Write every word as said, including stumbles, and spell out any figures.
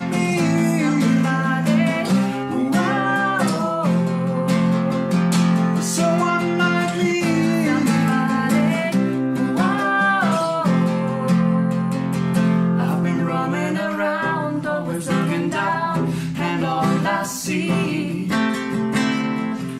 See